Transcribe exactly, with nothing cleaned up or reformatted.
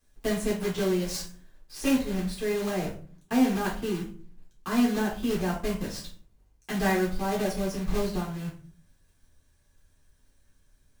Then said Virgilius, Say to him straightway, I am not he, I am not he thou thinkest. And I replied as was imposed on me.